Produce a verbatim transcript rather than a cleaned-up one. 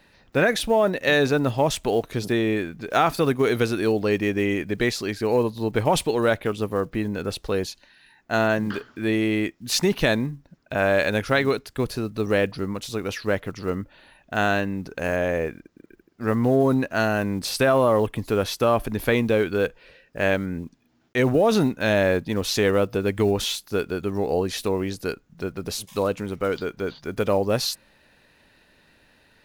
The next one is in the hospital, because they, after they go to visit the old lady, they, they basically go, oh, there'll be hospital records of her being at this place. And they sneak in, uh, and they try to go to, go to the red room, which is like this record room. And uh, Ramon and Stella are looking through this stuff, and they find out that um, it wasn't, uh, you know, Sarah, the, the ghost that, that, that wrote all these stories, that the, the, the legends about, that, that, that did all this.